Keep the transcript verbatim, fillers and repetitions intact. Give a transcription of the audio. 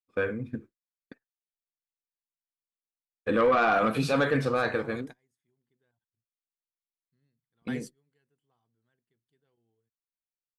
فاهمني؟ اللي هو مفيش اماكن شبهها كده، لو انت فاهمني؟ عايز في يوم كده، مم، لو عايز مم. في يوم كده تطلع بمركب كده